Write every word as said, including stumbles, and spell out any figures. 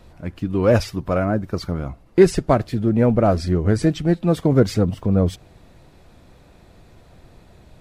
aqui do oeste do Paraná e de Cascavel. Esse partido União Brasil, recentemente nós conversamos com o Nelson